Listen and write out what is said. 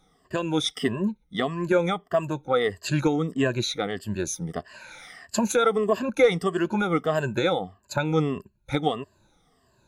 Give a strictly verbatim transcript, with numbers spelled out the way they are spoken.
변모시킨 염경엽 감독과의 즐거운 이야기 시간을 준비했습니다. 청취자 여러분과 함께 인터뷰를 꾸며볼까 하는데요. 장문 백 원,